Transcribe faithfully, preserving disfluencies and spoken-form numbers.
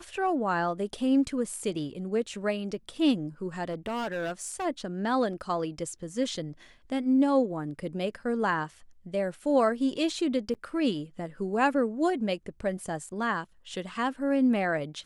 After a while they came to a city in which reigned a king who had a daughter of such a melancholy disposition that no one could make her laugh. Therefore he issued a decree that whoever would make the princess laugh should have her in marriage.